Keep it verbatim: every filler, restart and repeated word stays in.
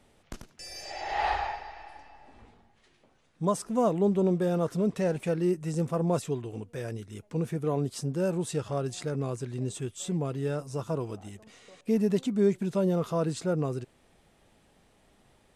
Moskva, Londonun bəyanatının təhlükəli dezinformasiya olduğunu bəyan edib. Bunu fevralın ikisində Rusiya Xarici İşlər Nazirliyinin sözçüsü Mariya Zakharova deyib. Qeyd edək ki, Böyük Britaniyanın Xarici İşlər Nazirliyi